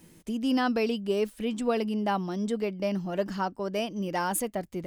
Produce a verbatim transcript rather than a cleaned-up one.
ಪ್ರತಿದಿನ ಬೆಳಿಗ್ಗೆ ಫ್ರಿಜ್ ಒಳಗಿಂದ ಮಂಜುಗಡ್ಡೆನ್ ಹೊರಗ್ ಹಾಕೋದೇ ನಿರಾಸೆ ತರ್ತಿದೆ.